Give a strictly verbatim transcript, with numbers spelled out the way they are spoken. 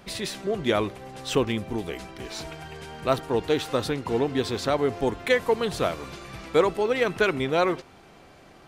crisis mundial son imprudentes. Las protestas en Colombia se sabe por qué comenzaron, pero podrían terminar